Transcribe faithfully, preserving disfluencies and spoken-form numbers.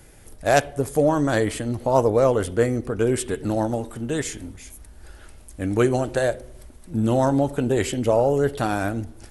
at the formation while the well is being produced at normal conditions. And we want that normal conditions all the time